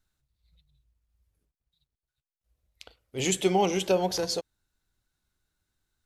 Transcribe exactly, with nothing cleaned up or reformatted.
Mais justement, juste avant que ça sorte.